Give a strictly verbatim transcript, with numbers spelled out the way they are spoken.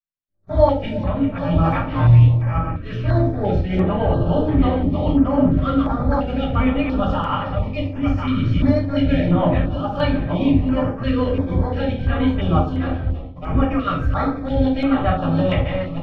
大きなんかが旅かそうこうしているとどんどんどんどんあの動きが出てきました。直結しじめと以外の浅いディープロックを動かり来たりしています。これは最高のテーマであったので